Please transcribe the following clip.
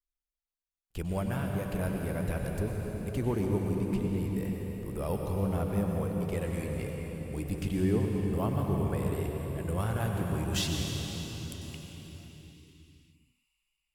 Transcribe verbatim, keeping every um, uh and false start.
Kĩmwana gĩa kĩrathi gĩa gatandatũ nĩ kĩgũrĩirwo mũithikiri nĩ ithe thutha wa gũkorwo namba ĩmwe igeranio-inĩ. Mũithikiri ũyũ nĩ wa magũrũ merĩ na nĩ wa rangi mũirũ cii.